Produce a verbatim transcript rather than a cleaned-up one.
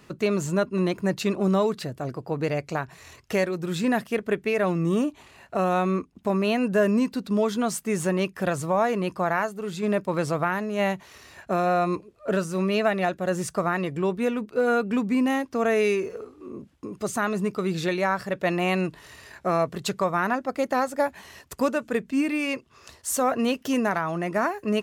potem znati na nek način unovčiti, ali kako bi rekla. Ker v družinah, kjer prepirov ni, um, pomeni, da ni tudi možnosti za nek razvoj, neko rast družine, povezovanje, um, razumevanje ali pa raziskovanje globje uh, globine, torej posameznikovih željah, hrepenenj, uh, pričakovanj ali pa kaj takega. Tako da prepiri so nekaj naravnega,